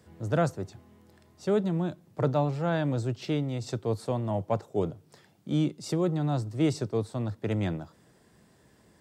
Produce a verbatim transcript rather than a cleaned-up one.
Здравствуйте! Сегодня мы продолжаем изучение ситуационного подхода. И сегодня у нас две ситуационных переменных.